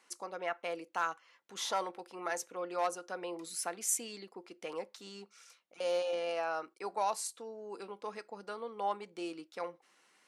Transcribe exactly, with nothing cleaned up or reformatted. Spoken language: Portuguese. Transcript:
Quando a minha pele tá puxando um pouquinho mais para oleosa, eu também uso salicílico, que tem aqui. É, eu gosto, eu não tô recordando o nome dele, que é um